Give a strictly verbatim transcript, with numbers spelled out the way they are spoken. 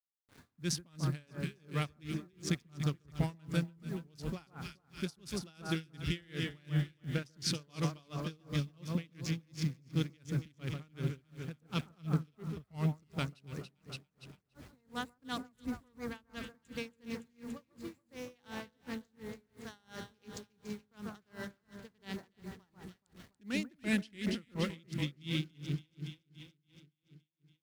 This sponsor had roughly six months of performance, and it was flat. This was flat during the period when investors saw a lot of volatility on most major indices, including S and P five hundred, had up underperformed substantially. Last but not least, before we wrap it up for today's interview, what would you say uh, differentiates uh, the H D B from other dividend equity funds? The main differentiator for H D B